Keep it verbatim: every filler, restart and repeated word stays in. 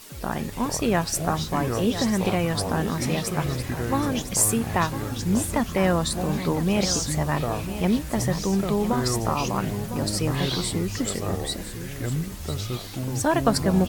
jostain asiasta, vai eikö hän pidä jostain asiasta, vaan sitä, mitä teos tuntuu merkitsevän ja mitä se tuntuu vastaavan, jos siltä kysyy kysymyksen. Saarikosken mukaan